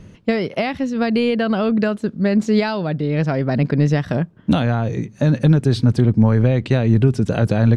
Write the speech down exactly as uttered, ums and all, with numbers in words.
Ja, ergens waardeer je dan ook dat mensen jou waarderen, zou je bijna kunnen zeggen. Nou ja, en, en het is natuurlijk mooi werk. Ja, je doet het uiteindelijk